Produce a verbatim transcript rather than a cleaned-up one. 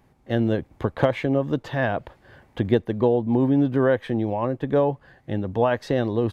and the percussion of the tap to get the gold moving the direction you want it to go, and the black sand loose